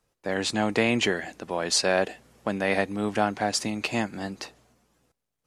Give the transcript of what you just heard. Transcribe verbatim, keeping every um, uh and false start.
"There's no danger," the boys said, when they had moved on past the encampment.